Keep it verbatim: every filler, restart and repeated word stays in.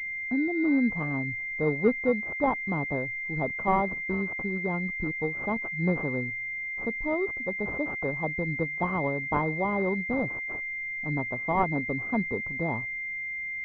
In the meantime, the wicked stepmother, who had caused these two young people such misery, supposed that the sister had been devoured by wild beasts, and that the fawn had been hunted to death.